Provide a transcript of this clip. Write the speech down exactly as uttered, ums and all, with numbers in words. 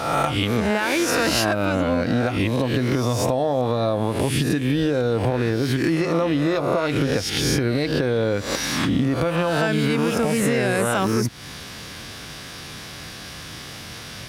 Il arrive sur le chapeau de roue. Il arrive dans quelques instants. On va, on va profiter de lui pour les résultats. Il est, non, mais il est encore avec le casque. C'est le mec, euh, il n'est pas venu en ah, mais il est motorisé, euh, c'est un faux.